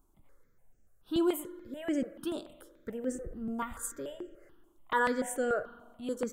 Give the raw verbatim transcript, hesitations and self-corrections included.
He was he was a dick, but he wasn't nasty. And I just thought, you're just